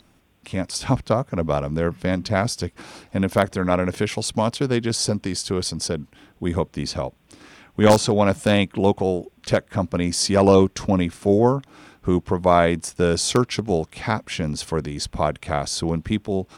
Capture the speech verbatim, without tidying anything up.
can't stop talking about them. They're fantastic. And in fact, they're not an official sponsor. They just sent these to us and said, we hope these help. We also want to thank local tech company Cielo twenty-four, who provides the searchable captions for these podcasts. So when people